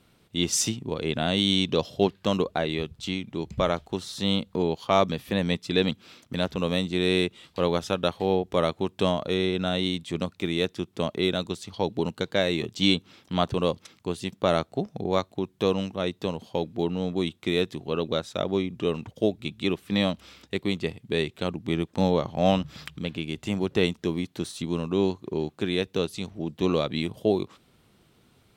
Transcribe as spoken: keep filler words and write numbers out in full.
Ici, wa ina yi do hoton do ayoti do parakusin o ha me fene mentilemi. Mina tondo menjire kwa wasada ho parakuton e na yi juno krietu ton e na gosi hogbonu kaka ayoti. Matondo gosi paraku wa kuton ai ton hogbonu bo krietu kwa wasa bo don ho gigiro finion e kwinje be ka do gbere pon wa hon me gegetin bo te into vito sibono do o creator sin hudolo abi ho